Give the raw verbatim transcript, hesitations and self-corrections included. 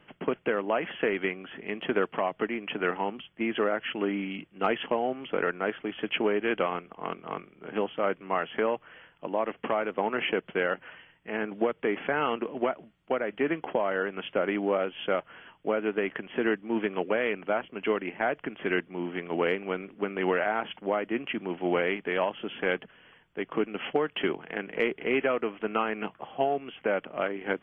put their life savings into their property, into their homes. These are actually nice homes that are nicely situated on, on, on the hillside in Mars Hill. A lot of pride of ownership there. And what they found, what, what I did inquire in the study was uh, whether they considered moving away, and the vast majority had considered moving away. And when, when they were asked, why didn't you move away, they also said they couldn't afford to. And eight, eight out of the nine homes that I had